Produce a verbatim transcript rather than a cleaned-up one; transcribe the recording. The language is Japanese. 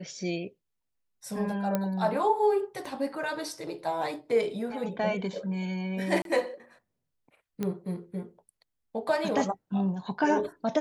し、そう、だからなんか、あ、両方行って食べ比べしてみたいっていうふうに思ってますね。うんうんうん。他には、うん、他、私